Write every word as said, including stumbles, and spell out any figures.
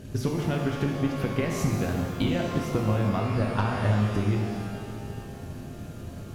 So schnell bestimmt nicht vergessen werden. Er ist der neue Mann der A R D.